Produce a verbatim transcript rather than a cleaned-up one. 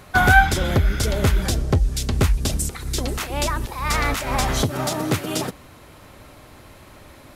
It's not the way I planned it. Show me.